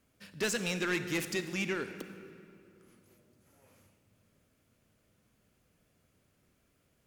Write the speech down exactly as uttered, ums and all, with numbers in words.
It doesn't mean they're a gifted leader.